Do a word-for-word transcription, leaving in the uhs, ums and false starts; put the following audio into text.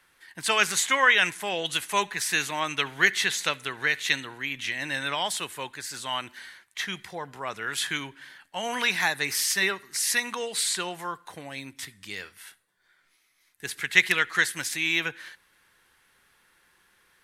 And so as the story unfolds, it focuses on the richest of the rich in the region, and it also focuses on two poor brothers who only have a single silver coin to give. This particular Christmas Eve,